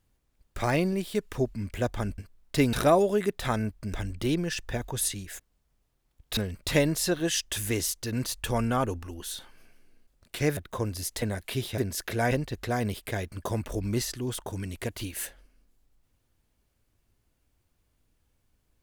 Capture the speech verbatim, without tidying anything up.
Peinliche Puppen plappern, ting, traurige Tanten, pandemisch perkussiv, tänzerisch twistend Tornado-Blues. Kevin konsistenter Kicher ins kleine Kleinigkeiten kompromisslos kommunikativ.